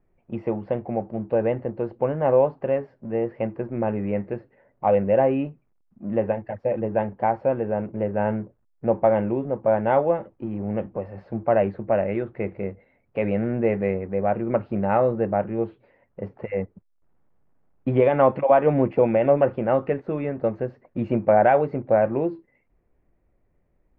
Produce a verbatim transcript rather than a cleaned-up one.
y se usan como punto de venta. Entonces ponen a dos, tres de gentes malvivientes a vender ahí, les dan casa, les dan casa, les dan, les dan, no pagan luz, no pagan agua, y una, pues es un paraíso para ellos que, que, que vienen de, de, de barrios marginados, de barrios, este, y llegan a otro barrio mucho menos marginado que el suyo, entonces, y sin pagar agua y sin pagar luz,